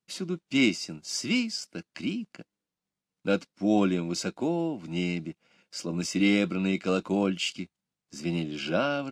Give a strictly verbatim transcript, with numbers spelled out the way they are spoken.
всюду песен, свиста, крика. Над полем высоко в небе, словно серебряные колокольчики, звенели жаворонки.